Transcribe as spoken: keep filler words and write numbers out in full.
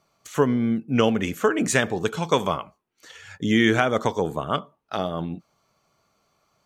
from Normandy. For an example, the coq au vin. You have a coq au vin, um,